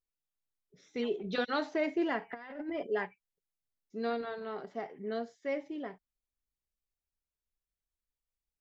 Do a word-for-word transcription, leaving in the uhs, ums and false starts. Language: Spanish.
Sí, yo no sé si la carne, la, no, no, no, o sea, no sé si la,